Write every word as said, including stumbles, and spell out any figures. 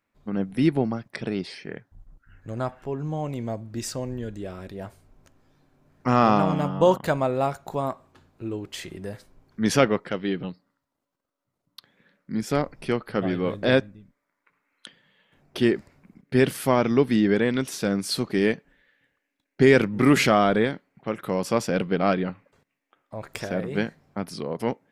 Non è vivo ma cresce. Non ha polmoni ma ha bisogno di aria. Non ha una Ah, bocca ma l'acqua lo uccide. mi sa che ho capito. Mi sa che ho Vai, vai, capito. È dimmi, dimmi. che per farlo vivere, nel senso che per Mhm. bruciare qualcosa serve l'aria, Ok. serve azoto